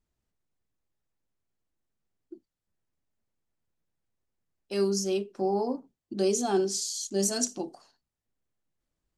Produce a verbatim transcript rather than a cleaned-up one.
Eu usei por dois anos, dois anos e pouco.